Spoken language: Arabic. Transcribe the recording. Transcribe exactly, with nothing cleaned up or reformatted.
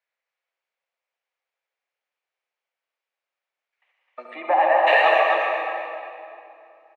في بقى